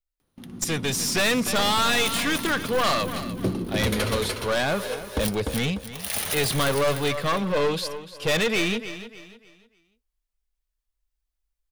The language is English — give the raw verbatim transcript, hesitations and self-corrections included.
To the Sentai Truther Club. I am your host, Brav, and with me is my lovely co-host, Kennedy.